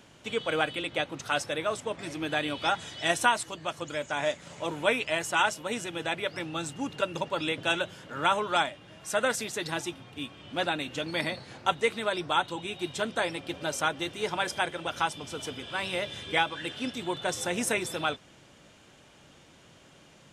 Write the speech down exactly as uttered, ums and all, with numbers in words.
के परिवार के लिए क्या कुछ खास करेगा, उसको अपनी जिम्मेदारियों का एहसास खुद ब खुद रहता है और वही एहसास, वही जिम्मेदारी अपने मजबूत कंधों पर लेकर राहुल राय सदर सीट से झांसी की मैदानी जंग में है। अब देखने वाली बात होगी कि जनता इन्हें कितना साथ देती है। हमारे इस कार्यक्रम का खास मकसद सिर्फ इतना ही है कि आप अपने कीमती वोट का सही सही इस्तेमाल